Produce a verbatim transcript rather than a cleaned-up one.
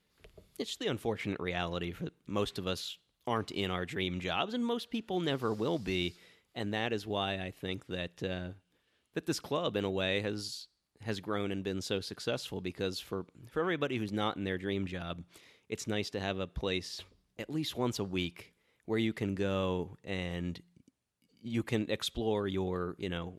It's the unfortunate reality for most of us aren't in our dream jobs, and most people never will be. And that is why I think that uh, that this club, in a way, has has grown and been so successful, because for, for everybody who's not in their dream job, it's nice to have a place at least once a week where you can go and you can explore your, you know,